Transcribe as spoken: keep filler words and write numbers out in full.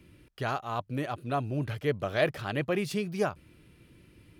کیا آپ نے اپنا منہ ڈھکے بغیر کھانے پر ہی چھینک دیا؟